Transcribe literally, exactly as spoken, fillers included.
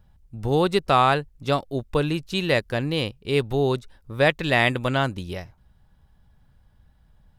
भोजताल जां उप्परली झीलै कन्नै एह् बोझ वेट्टलैंड बनांदी ऐ।